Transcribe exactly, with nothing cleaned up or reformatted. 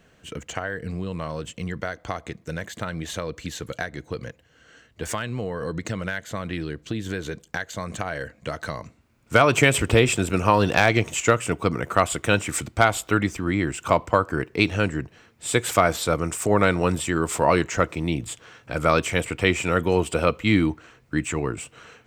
of tire and wheel knowledge in your back pocket the next time you sell a piece of ag equipment. To find more or become an Axon dealer, please visit axon tire dot com. Valley Transportation has been hauling ag and construction equipment across the country for the past thirty-three years. Call Parker at eight hundred, six five seven, four nine one zero for all your trucking needs. At Valley Transportation, our goal is to help you reach yours.